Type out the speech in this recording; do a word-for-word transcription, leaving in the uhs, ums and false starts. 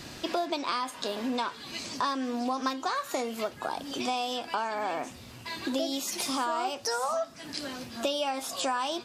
People have been asking no, um, what my glasses look like. They are these types. They are striped.